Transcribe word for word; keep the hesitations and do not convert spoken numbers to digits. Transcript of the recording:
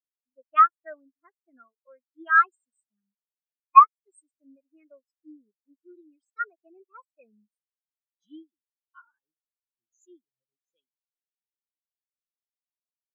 the gastrointestinal or G I system. That's the system that handles food, including your stomach and intestines. G I. See how they say